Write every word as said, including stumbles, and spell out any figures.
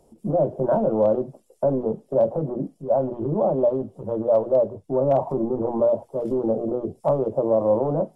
لكن على الوالد أن يعتدل بأمره وأن لا يبتغي بأولاده ويأخذ منهم ما يحتاجون إليه أو يتضررون